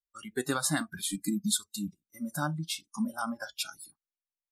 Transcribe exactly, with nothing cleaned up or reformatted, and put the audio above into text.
Lo ripeteva sempre sui gridi sottili e metallici come lame d'acciaio.